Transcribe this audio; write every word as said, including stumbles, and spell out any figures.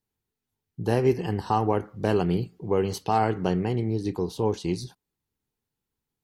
David and Howard Bellamy were inspired by many musical sources.